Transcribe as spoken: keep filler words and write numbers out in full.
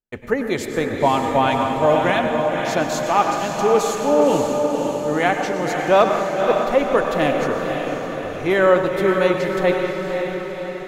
A previous pig bond buying program sent stocks into a swoon. The reaction was dubbed the taper tantrum. Here are the two major take